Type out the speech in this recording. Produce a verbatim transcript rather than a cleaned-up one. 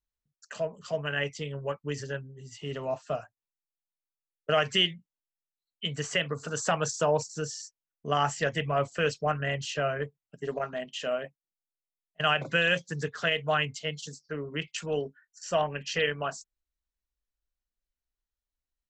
culminating and what Wizardom is here to offer. But I did, in December for the summer solstice last year, I did my first one-man show. I did a one-man show. And I birthed and declared my intentions through ritual, song, and sharing my